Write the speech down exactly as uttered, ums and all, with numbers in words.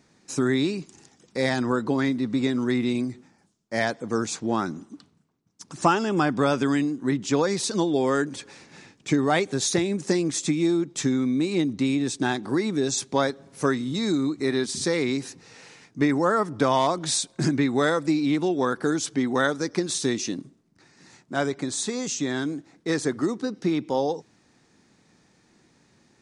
three, and we're going to begin reading at verse one. Finally, my brethren, rejoice in the Lord. To write the same things to you, to me indeed is not grievous, but for you it is safe. Beware of dogs, beware of the evil workers, beware of the concision. Now, the concision is a group of people